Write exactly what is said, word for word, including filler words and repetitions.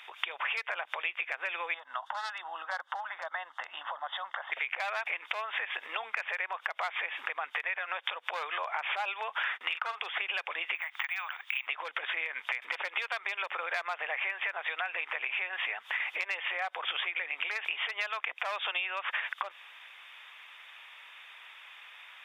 que objeta las políticas del gobierno pueda divulgar públicamente información clasificada, entonces nunca seremos capaces de mantener a nuestro pueblo a salvo ni conducir la política exterior, indicó el presidente. Defendió también los programas de la Agencia Nacional de Inteligencia, N S A por su sigla en inglés, y señaló que Estados Unidos con